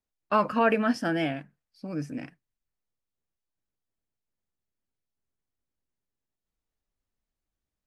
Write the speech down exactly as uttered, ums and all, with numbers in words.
あ、変わりましたね。そうですね。